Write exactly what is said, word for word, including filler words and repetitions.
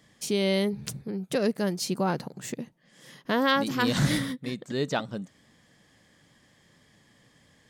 一些，嗯，就有一个很奇怪的同学，然后他他你 你, 你直接讲很。